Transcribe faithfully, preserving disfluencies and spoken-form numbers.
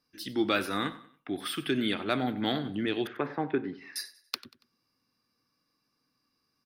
Thibault Bazin pour soutenir l'amendement numéro soixante-dix.